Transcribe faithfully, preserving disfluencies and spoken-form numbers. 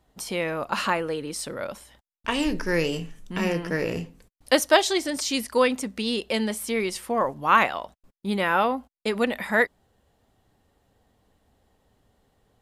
to a High Lady Saroth. I agree. Mm-hmm. I agree. Especially since she's going to be in the series for a while. You know? It wouldn't hurt.